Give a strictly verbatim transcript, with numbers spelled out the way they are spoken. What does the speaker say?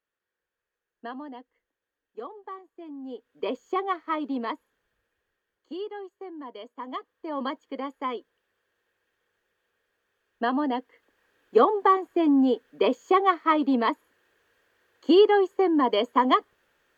まもなくよんばん線に列車が入ります。黄色い線まで下がってお待ちください。まもなくよんばん線に列車が入ります。黄色い線まで下がって